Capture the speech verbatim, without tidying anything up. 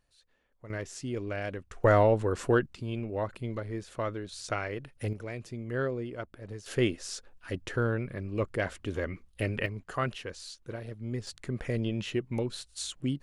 When I see a lad of twelve or fourteen walking by his father's side and glancing merrily up at his face, I turn and look after them, and am conscious that I have missed companionship most sweet